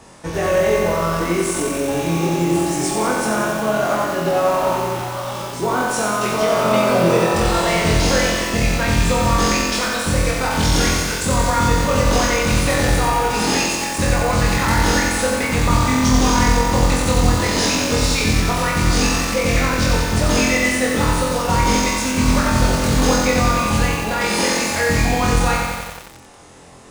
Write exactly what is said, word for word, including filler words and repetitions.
They want it seems it's one time for the underdog. It's one time for the underdog. I landed tree. These nights on my feet trying to sing about the streets. So I'm robbing, pulling one eighty-sevens all these beats. Instead of on the concrete, submitting my future while I'm focused on what they keep with shit. I'm like a cheap head honcho. Tell me that it's impossible. I give it to you pronto. Working on these late nights and these early mornings like